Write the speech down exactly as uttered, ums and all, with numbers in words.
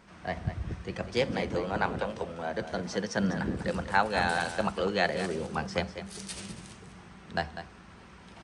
Đây, đây. Thì cặp chép này thường nó nằm trong thùng Dutton Selection này nè, để mình tháo ra cái mặt lưỡi ra để quý vị và các bạn xem. Đây, đây.